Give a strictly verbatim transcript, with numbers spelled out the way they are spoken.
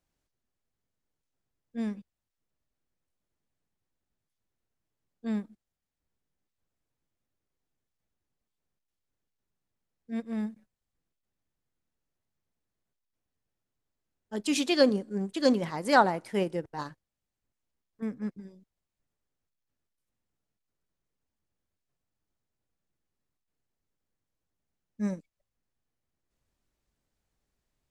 嗯嗯嗯嗯，呃，就是这个女，嗯，这个女孩子要来退，对吧？嗯嗯嗯嗯